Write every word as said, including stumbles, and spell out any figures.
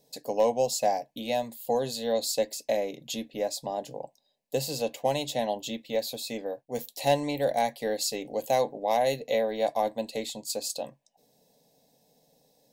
It's a Global-Sat E M four oh six A G P S module. This is a twenty channel G P S receiver with ten meter accuracy without wide area augmentation system.